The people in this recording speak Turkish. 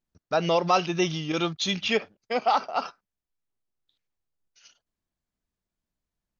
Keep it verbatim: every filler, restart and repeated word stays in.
Ben normalde de giyiyorum çünkü.